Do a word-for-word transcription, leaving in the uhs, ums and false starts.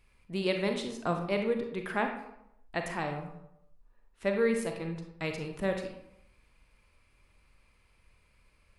The Adventures of Edward de Crack, a Tale, February second, eighteen thirty.